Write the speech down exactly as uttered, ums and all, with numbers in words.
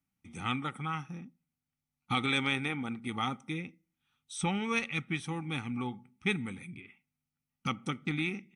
ध्यान रखना है। अगले महीने मन की बात के सौवें एपिसोड में हम लोग फिर मिलेंगे। तब तक के लिए